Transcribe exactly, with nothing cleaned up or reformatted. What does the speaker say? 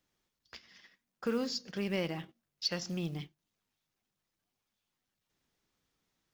Cruz Rivera, Yasmine.